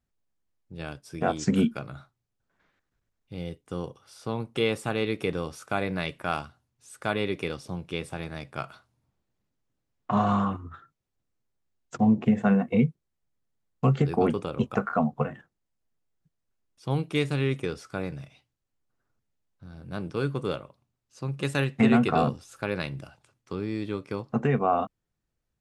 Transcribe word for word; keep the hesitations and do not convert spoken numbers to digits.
じゃあ次行くかな。えっと、尊敬されるけど好かれないか、好かれるけど尊敬されないか。ああ、尊敬されない。えこれ結構いどういうことだろうか。一択かも、これ。尊敬されるけど好かれない。うん、なん、どういうことだろう。尊敬されてえ、なんか、るけど好かれないんだ。どういう状況？例えば、